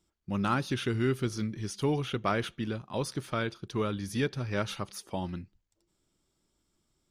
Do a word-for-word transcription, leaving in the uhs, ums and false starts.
Monarchische Höfe sind historische Beispiele ausgefeilt ritualisierter Herrschaftsformen.